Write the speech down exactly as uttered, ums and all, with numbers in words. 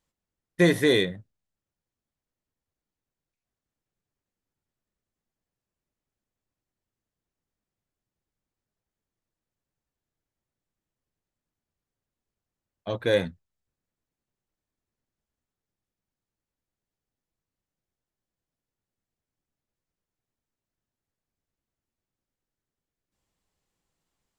Sí, sí. Ok.